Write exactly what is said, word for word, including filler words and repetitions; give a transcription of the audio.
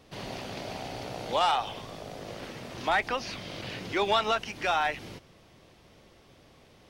Wow. Michaels, you're one lucky guy.